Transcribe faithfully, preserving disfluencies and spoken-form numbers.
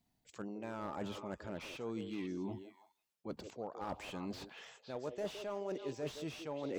for now, I just want to kind of show you with the four options. Now, what that's showing is that's just showing